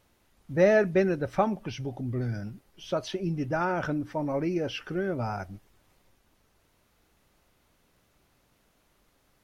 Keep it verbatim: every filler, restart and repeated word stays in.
Wêr binne de famkesboeken bleaun, sa't se yn dy dagen fan alear skreaun waarden?